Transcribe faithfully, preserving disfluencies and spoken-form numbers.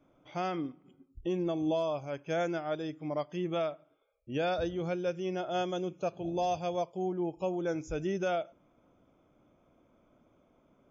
حام إن الله كان عليكم رقيبا يا أيها الذين آمنوا اتقوا الله وقولوا قولا سديدا